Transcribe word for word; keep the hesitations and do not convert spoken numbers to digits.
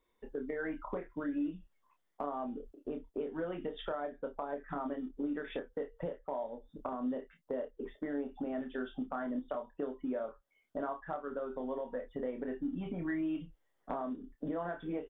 It's a very quick read. Um, it, it really describes the five common leadership pit, pitfalls um, that, that experienced managers can find themselves guilty of. And I'll cover those a little bit today, but it's an easy read. Um, you don't have to be a